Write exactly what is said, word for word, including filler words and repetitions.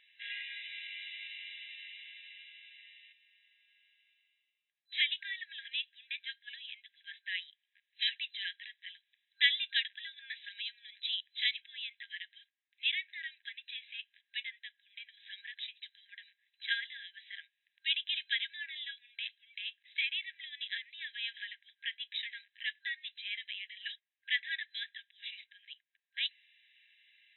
చలికాలంలోనే గుండె జబ్బులు ఎందుకు వస్తాయి? వాటి జాగ్రత్తలు. తల్లి కడుపులో ఉన్న సమయం నుంచి చనిపోయేంత వరకు నిరంతరం పనిచేసే గుప్పెడంత గుండెను సంరక్షించుకోవడం చాలా అవసరం. పిడికిలి పరిమాణంలో ఉండే గుండె శరీరంలోని అన్ని అవయవాలకు ప్రతిక్షణం రక్తాన్ని చేరవేయడంలో ప్రధాన పాత్ర పోషిస్తుంది.